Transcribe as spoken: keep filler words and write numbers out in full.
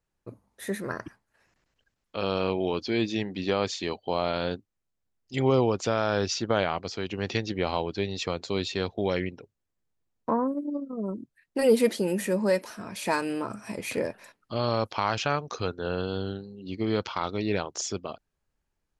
是什么啊？呃，我最近比较喜欢，因为我在西班牙嘛，所以这边天气比较好。我最近喜欢做一些户外运动。哦，那你是平时会爬山吗？还是呃，爬山可能一个月爬个一两次吧。